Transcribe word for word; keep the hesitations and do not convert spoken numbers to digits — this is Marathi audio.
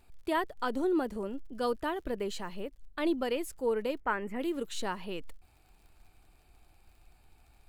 त्यात अधूनमधून गवताळ प्रदेश आहेत आणि बरेच कोरडे पानझडी वृक्ष आहेत.